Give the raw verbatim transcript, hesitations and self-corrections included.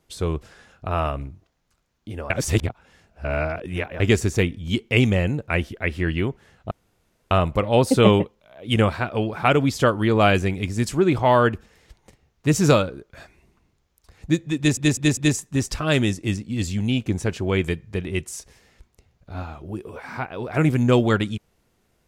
So, um, you know, I say, uh, yeah, I guess to say amen. I I hear you, um, but also, you know, how how do we start realizing, because it's really hard. This is a this this this this this time is is is unique in such a way that that it's uh, we, I don't even know where to